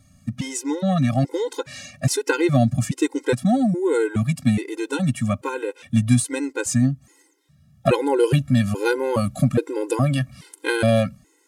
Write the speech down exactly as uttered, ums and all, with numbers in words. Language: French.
Dépaysement, les rencontres, est-ce que tu arrives à en profiter complètement ou euh, le rythme est, est de dingue et tu vois pas le, les deux semaines passer? Alors non, le rythme est vraiment euh, complètement dingue. Euh,